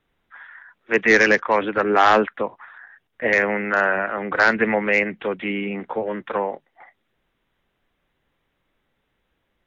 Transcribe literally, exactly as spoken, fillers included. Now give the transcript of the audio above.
vedere le cose dall'alto, è un, uh, un grande momento di incontro